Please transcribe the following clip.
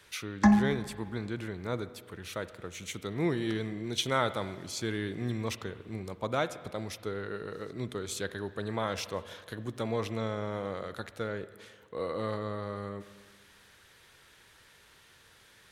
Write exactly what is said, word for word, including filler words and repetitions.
Дядя Женя, типа, блин, дядя Жень, надо, типа, решать, короче, что-то, ну, и начинаю там из серии немножко, ну, нападать, потому что, ну, то есть я как бы понимаю, что как будто можно как-то... Э-